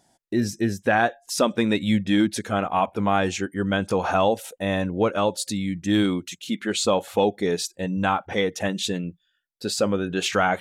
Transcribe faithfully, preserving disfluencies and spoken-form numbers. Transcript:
Is is that something that you do to kind of optimize your, your mental health? And what else do you do to keep yourself focused and not pay attention to some of the distractions